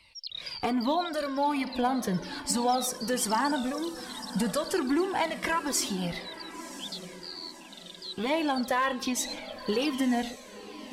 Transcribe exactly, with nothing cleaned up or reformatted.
En wondermooie planten, zoals de zwanenbloem, de dotterbloem en de krabbescheer. Wij lantaarntjes leefden er